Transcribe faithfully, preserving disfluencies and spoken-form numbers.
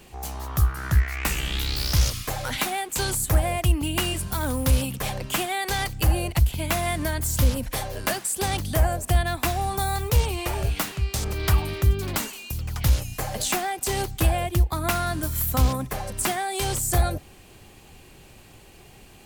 My hands are sweaty, knees are weak. I cannot eat, I cannot sleep. It looks like love's got a hold on me. I tried to get you on the phone to tell you something.